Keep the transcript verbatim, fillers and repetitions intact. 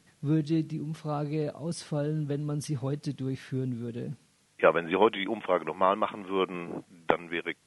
würde die Umfrage ausfallen, wenn man sie heute durchführen würde? Ja, wenn Sie heute die Umfrage nochmal machen würden, dann wäre